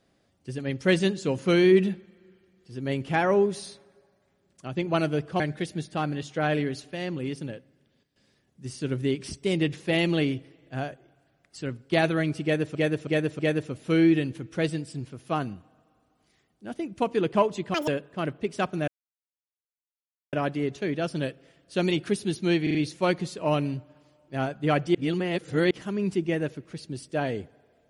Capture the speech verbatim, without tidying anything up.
Does it mean presents or food? Does it mean carols? I think one of the common Christmas time in Australia is family, isn't it? This sort of the extended family uh, sort of gathering together for, together, for, together, for, together for food and for presents and for fun. And I think popular culture kind of, kind of picks up on that, that idea too, doesn't it? So many Christmas movies focus on uh, the idea of the very coming together for Christmas Day.